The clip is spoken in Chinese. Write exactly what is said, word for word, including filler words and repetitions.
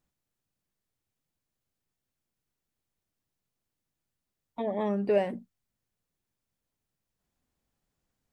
嗯嗯，对。